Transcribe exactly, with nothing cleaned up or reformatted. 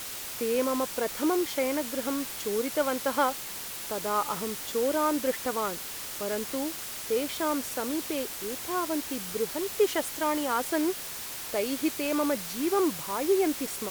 ते मम प्रथमं शयनगृहं चोरितवन्तः तदा अहं चोरान् दृष्टवान्, परन्तु तेषां समीपे एतावन्ति बृहन्ति शस्त्राणि आसन्, तैः ते मम जीवं भाययन्ति स्म।